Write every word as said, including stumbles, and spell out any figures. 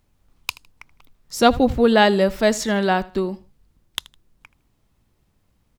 Seƒoƒo la le fesre la to.